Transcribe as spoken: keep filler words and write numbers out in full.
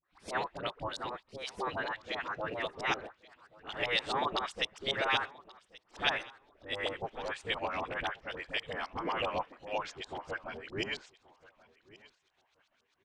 et en te l'opposant qui sont de nature agoniale, raison dans ce qui-là, ouais, et vous pouvez suivre aujourd'hui l'actualité, il y a pas mal de reproches qui sont faits à l'Église.